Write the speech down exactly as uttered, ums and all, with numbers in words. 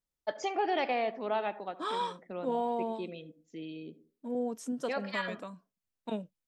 아, 친구들에게 돌아갈 것 같은 그런 와, 느낌이 있지. 오, 진짜 이거 그냥 정답이다. 어.